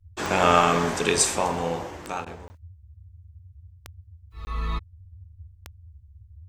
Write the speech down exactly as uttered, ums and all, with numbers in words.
um, that is far more valuable.